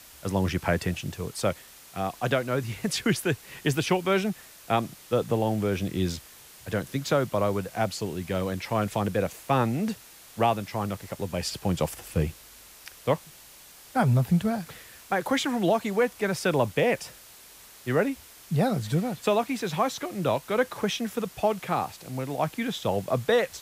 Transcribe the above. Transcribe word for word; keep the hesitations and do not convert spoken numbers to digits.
as long as you pay attention to it. So uh, I don't know. The answer is the is the short version. Um, the, the long version is I don't think so, but I would absolutely go and try and find a better fund rather than try and knock a couple of basis points off the fee. Doc? I have nothing to add. Mate, question from Lockie. We're going to settle a bet. You ready? Yeah, let's do that. So Lockie says, hi, Scott and Doc. Got a question for the podcast, and we'd like you to solve a bet.